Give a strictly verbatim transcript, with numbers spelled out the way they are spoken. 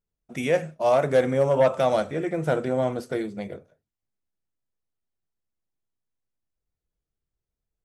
आती है और गर्मियों में बहुत काम आती है, लेकिन सर्दियों में हम इसका यूज नहीं करते।